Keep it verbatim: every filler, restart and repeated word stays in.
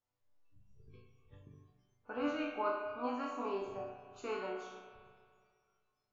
Рыжий кот, не засмейся. Челлендж.